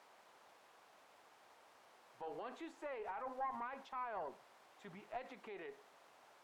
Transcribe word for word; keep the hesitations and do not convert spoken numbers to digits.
But once you say, I don't want my child to be educated